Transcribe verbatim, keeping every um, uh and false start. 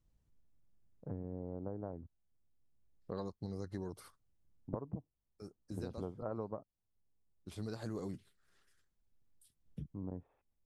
آه ليلى علوي. غلط، منى زكي برضه. برضو. ازاي ما ما تعرفش الفيلم تلزق له ده؟ بقى. الفيلم ده حلو قوي. ماشي.